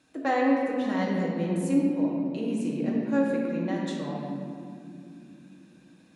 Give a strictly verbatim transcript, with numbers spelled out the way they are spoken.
The bank, the plan had been simple, easy, and perfectly natural.